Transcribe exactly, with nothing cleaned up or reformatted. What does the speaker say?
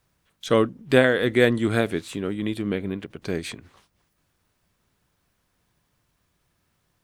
So there again you have it, you know, you need to make an interpretation.